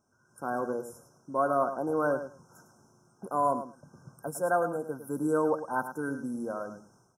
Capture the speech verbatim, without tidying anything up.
childish. But uh, anyway, um, I said I would make a video after the uh,